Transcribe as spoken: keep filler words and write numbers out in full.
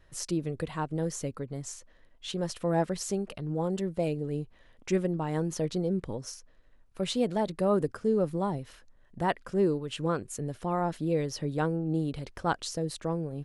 Stephen could have no sacredness. She must forever sink and wander vaguely, driven by uncertain impulse. For she had let go the clue of life, that clue which once in the far-off years her young need had clutched so strongly.